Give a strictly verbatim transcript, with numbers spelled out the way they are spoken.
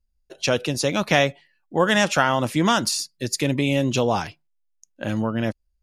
Chutkan saying, okay, we're going to have trial in a few months. It's going to be in July, and we're going to have